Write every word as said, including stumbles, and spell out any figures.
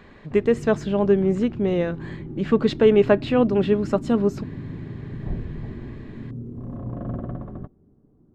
Je déteste faire ce genre de musique, mais euh, il faut que je paye mes factures, donc je vais vous sortir vos sons.